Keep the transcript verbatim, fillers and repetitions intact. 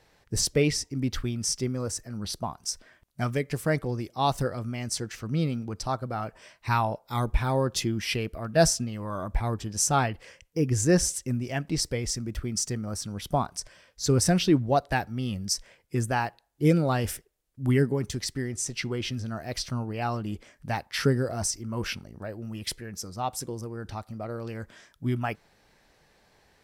the space in between stimulus and response. Now, Viktor Frankl, the author of Man's Search for Meaning, would talk about how our power to shape our destiny, or our power to decide, exists in the empty space in between stimulus and response. So essentially what that means is that in life, we are going to experience situations in our external reality that trigger us emotionally, right? When we experience those obstacles that we were talking about earlier, we might